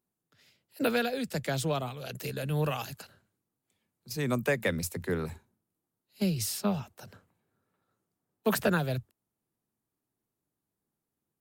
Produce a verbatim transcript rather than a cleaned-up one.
En ole vielä yhtäkään suoraan lyöntiin lyönyt ura-aikana. Siinä on tekemistä kyllä. Ei saatana. Onko tänään vielä